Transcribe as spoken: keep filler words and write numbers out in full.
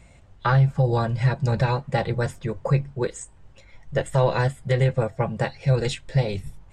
I for one have no doubt that it was your quick wits that saw us deliver from that hellish place.